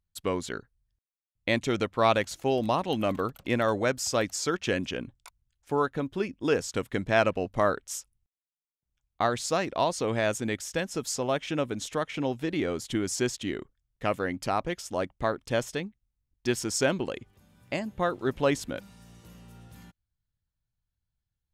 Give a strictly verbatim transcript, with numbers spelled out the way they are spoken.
Exposer. Enter the product's full model number in our website search engine for a complete list of compatible parts. Our site also has an extensive selection of instructional videos to assist you, covering topics like part testing, disassembly, and part replacement.